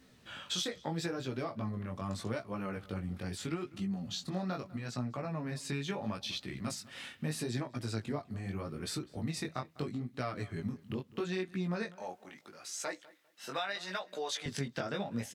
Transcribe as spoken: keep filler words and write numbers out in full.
そしてお店ラジオでは番組の感想や我々ふたりに対する疑問質問など皆さんからのメッセージをお待ちしています。メッセージの宛先はメールアドレスお店アットインターエフエムドットジェーピー までお送りください。スバレジの公式ツイッターでもメッ